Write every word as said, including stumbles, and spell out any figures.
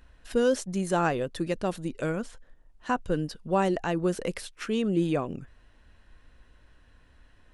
first desire to get off the earth happened while I was extremely young.